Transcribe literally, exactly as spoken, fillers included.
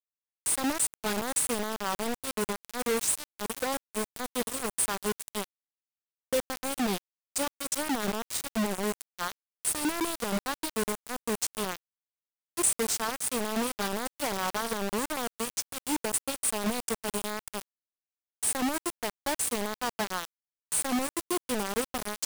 समस्त वानर सेना रावण के विरुद्ध रोष से भरी और युद्ध के लिए उत्साहित थी। दोपहर में जब विजय नामक शुभ मुहूर्त था, सेना ने लंका के विरुद्ध कूच किया। इस विशाल सेना में वानर के अलावा लंगूर और वृक्ष के भी दस एक सैन्य टुकड़ियां थीं। समुद्र तट पर सेना का पड़ा। समुद्र के किनारे पहुंच